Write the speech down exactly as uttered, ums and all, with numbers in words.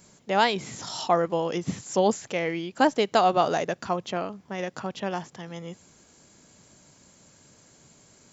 that one is horrible it's so scary cause they talk about like the culture like the culture last time and it's